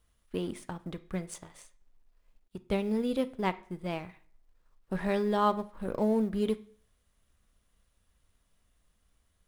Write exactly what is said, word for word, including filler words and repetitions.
face of the princess, eternally reflected there, for her love of her own beautiful